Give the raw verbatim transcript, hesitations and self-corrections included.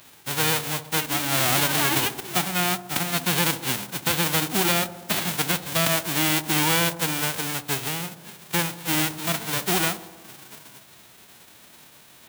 هذا يوافق على الموضوع. احنا عندنا تجربتين. التجربة الأولى بالنسبة لإيواء المساجين كانت في مرحلة أولى